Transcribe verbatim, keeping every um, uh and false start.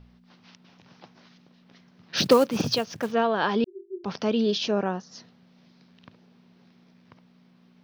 Что ты сейчас сказала, Али? Повтори еще раз.